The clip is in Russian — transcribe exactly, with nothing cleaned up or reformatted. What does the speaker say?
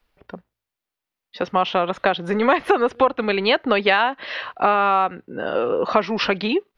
Сейчас Маша расскажет, занимается она спортом или нет, но я э, хожу шаги